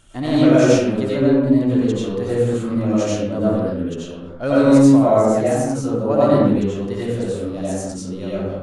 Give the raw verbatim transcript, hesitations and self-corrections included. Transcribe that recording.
Any emotion, given an individual, differs from the emotion of another individual, only as far as the essence of one individual differs from the essence of the other.